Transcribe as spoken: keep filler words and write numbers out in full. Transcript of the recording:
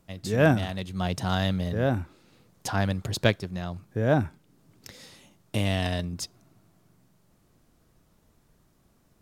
and to yeah. manage my time and yeah. time and perspective now. Yeah. And